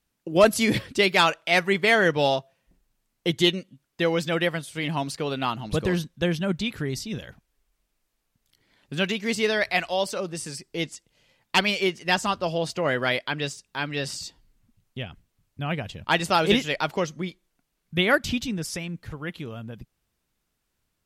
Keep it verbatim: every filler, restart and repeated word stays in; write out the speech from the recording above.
once you take out every variable, it didn't. There was no difference between homeschooled and non-homeschooled. But there's there's no decrease either. There's no decrease either, and also this is it's. I mean, it's that's not the whole story, right? I'm just I'm just. Yeah. No, I got you. I just thought it was it interesting. Is, of course, we they are teaching the same curriculum that the